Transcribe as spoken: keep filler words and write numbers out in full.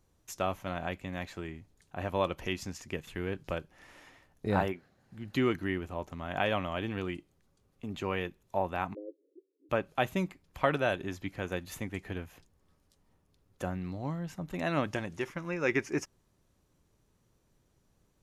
stuff, and I, I can actually I have a lot of patience to get through it. But yeah. I do agree with Ultima. I, I don't know. I didn't really enjoy it all that much. But I think part of that is because I just think they could have done more or something. I don't know, done it differently. Like it's it's